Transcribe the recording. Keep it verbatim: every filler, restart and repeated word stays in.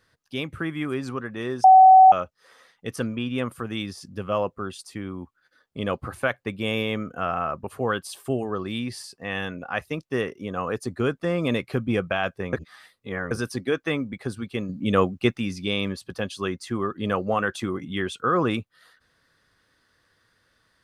game preview is what it is. Uh, it's a medium for these developers to, you know, perfect the game uh, before its full release. And I think that, you know, it's a good thing and it could be a bad thing. You know, because it's a good thing because we can, you know, get these games potentially two or, you know, one or two years early.